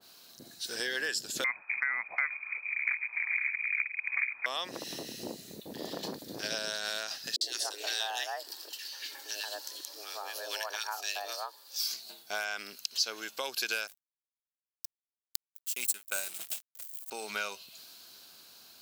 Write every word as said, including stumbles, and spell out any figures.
So here it is, the first farm. Uh, this is nothing there. Um, so we've bolted a sheet of um, four mil